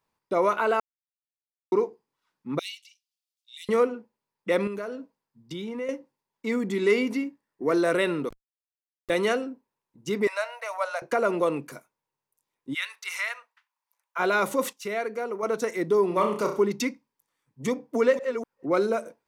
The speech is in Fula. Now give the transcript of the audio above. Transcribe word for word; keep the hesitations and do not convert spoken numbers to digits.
tawa ala wuro mbaydi leñol ɗemgal diine iwdi leydi walla rendo dañal jibinande walla kala gonka yanti hen ala fof cergal waɗata e dow gonka politique juɓɓule walla